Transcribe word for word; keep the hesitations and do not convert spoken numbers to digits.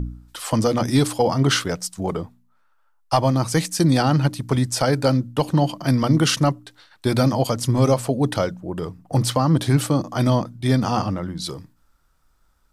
von seiner Ehefrau angeschwärzt wurde. Aber nach sechzehn Jahren hat die Polizei dann doch noch einen Mann geschnappt, der dann auch als Mörder verurteilt wurde. Und zwar mit Hilfe einer D N A-Analyse.